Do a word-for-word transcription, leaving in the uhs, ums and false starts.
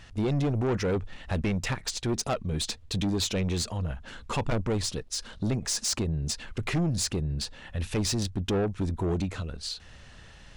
The Indian wardrobe had been taxed to its utmost to do the stranger's honour. Copper bracelets, lynx skins, raccoon skins, and faces bedaubed with gaudy colours.